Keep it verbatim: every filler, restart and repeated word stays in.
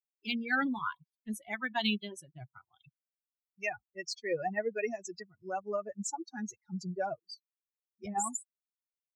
in your life, because everybody does it differently. Yeah, it's true. And everybody has a different level of it. And sometimes it comes and goes, you yes. know?